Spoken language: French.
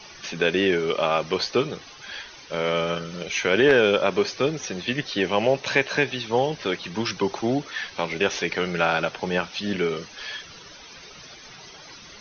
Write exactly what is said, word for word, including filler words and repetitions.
c'est d'aller euh, à Boston. Euh, je suis allé euh, à Boston, c'est une ville qui est vraiment très très vivante, euh, qui bouge beaucoup. Enfin, je veux dire, c'est quand même la, la première ville... Euh,